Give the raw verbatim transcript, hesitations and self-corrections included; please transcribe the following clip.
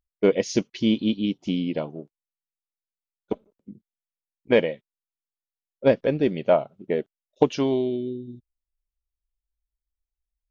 그 에스피이이디라고. 네네. 네, 밴드입니다. 이게 호주,